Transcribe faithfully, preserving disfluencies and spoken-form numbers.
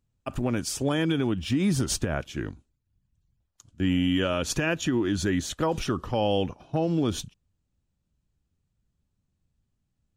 when it slammed into a Jesus statue. The uh, statue is a sculpture called Homeless